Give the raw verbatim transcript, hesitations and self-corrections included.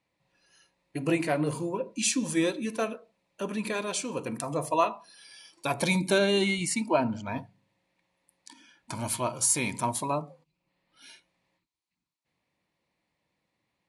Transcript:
Eu brincar na rua e chover e eu estar a brincar à chuva. Também estamos a falar há trinta e cinco anos, não é? Estamos a falar, sim, estamos a falar.